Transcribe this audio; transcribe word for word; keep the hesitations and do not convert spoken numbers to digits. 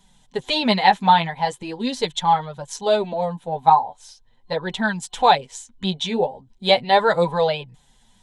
The theme in F minor has the elusive charm of a slow, mournful valse that returns twice, bejeweled, yet never overladen.